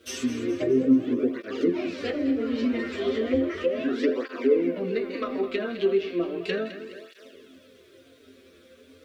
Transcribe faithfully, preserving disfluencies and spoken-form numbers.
On est marocain, d'origine marocaine.